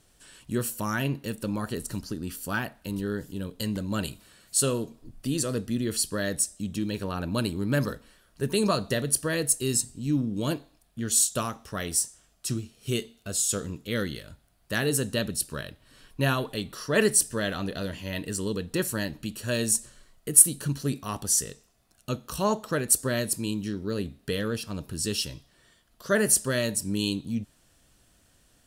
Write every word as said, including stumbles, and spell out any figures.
You're fine if the market is completely flat and you're, you know, in the money. So these are the beauty of spreads. You do make a lot of money. Remember, the thing about debit spreads is you want your stock price to hit a certain area. That is a debit spread. Now, a credit spread, on the other hand, is a little bit different because it's the complete opposite. A call credit spreads mean you're really bearish on the position. Credit spreads mean you